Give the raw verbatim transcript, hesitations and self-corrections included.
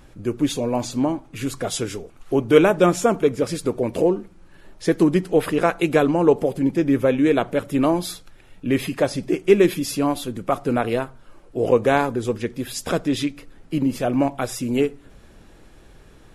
depuis son lancement jusqu'à ce jour. Au-delà d'un simple exercice de contrôle, cet audit offrira également l'opportunité d'évaluer la pertinence, l'efficacité et l'efficience du partenariat au regard des objectifs stratégiques initialement assignés